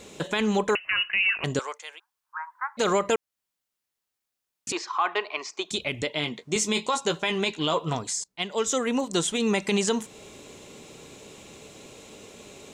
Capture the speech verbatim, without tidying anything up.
the fan motor and the rotary. The rotor is hardened and sticky at the end. This may cause the fan make loud noise. And also remove the swing mechanism.